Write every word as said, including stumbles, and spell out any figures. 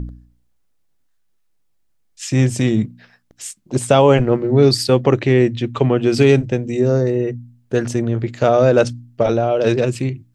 Sí, sí, es- está bueno, a mí me gustó porque yo, como yo soy entendido de, del significado de las palabras y así.